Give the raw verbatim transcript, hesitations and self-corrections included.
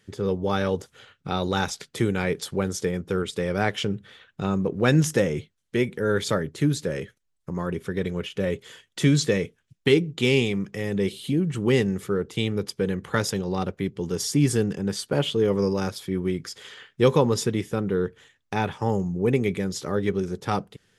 into the wild uh, last two nights, Wednesday and Thursday of action. Um, but Wednesday, big, or sorry, Tuesday, I'm already forgetting which day, Tuesday, big game and a huge win for a team that's been impressing a lot of people this season, and especially over the last few weeks. The Oklahoma City Thunder at home, winning against arguably the top team